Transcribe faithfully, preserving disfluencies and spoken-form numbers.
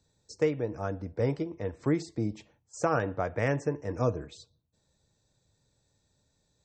Statement on Debanking and Free Speech, signed by Banson and others.